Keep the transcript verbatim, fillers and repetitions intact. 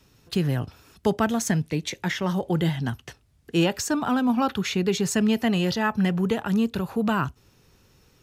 Tivil. Popadla jsem tyč a šla ho odehnat. Jak jsem ale mohla tušit, že se mě ten jeřáb nebude ani trochu bát?